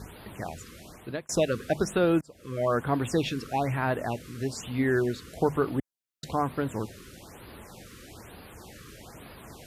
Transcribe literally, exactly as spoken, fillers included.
podcast. The next set of episodes are conversations I had at this year's corporate conference or